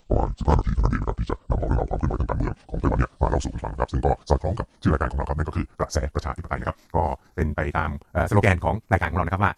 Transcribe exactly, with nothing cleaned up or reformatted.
ประมาณสิบห้านาทีเท่านั้นเองครับที่จะนำเอาเรื่องราวความเคลื่อนไหวทางการเมืองของไต้หวันเนี่ยมาเล่าสู่กันฟังครับซึ่งก็สอดคล้องกับชื่อรายการของเราครับนั่นก็คือกระแสประชาธิปไตยนะครับก็เป็นไปตามสโลแกนของรายการของเรานะครับว่า